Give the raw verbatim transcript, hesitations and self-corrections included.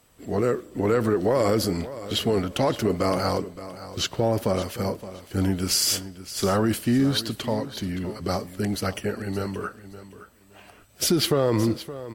whatever, whatever it was, and just wanted to talk to him about how disqualified I felt. And he just said, I refuse to talk to you about things I can't remember. This is from